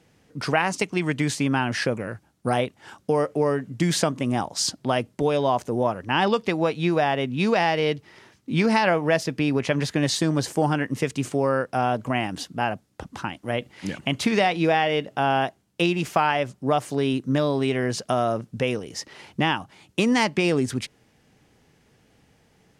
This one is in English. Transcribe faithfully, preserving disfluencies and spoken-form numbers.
drastically reduce the amount of sugar, right? Or or do something else, like boil off the water. Now, I looked at what you added. You added, you had a recipe, which I'm just going to assume was four hundred fifty-four uh, grams, about a p- pint, right? Yeah. And to that, you added uh, eighty-five, roughly, milliliters of Baileys. Now, in that Baileys, which